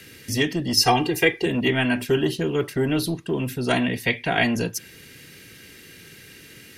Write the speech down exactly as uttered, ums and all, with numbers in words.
Er die Soundeffekte, indem er natürlichere Töne suchte und für seine Effekte einsetzte.